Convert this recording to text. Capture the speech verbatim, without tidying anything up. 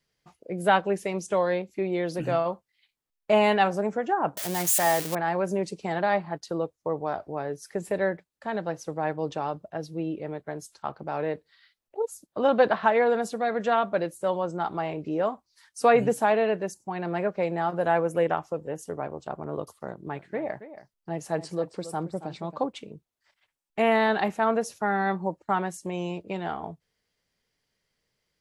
exactly same story a few years ago. Mm-hmm. And I was looking for a job. And I said, when I was new to Canada, I had to look for what was considered kind of like survival job, as we immigrants talk about it. It was a little bit higher than a survivor job, but it still was not my ideal. So I mm-hmm. decided at this point, I'm like, okay, now that I was laid off of this survival job, I'm going to look for my career. And I decided I to look for look some for professional some coaching. And I found this firm who promised me, you know,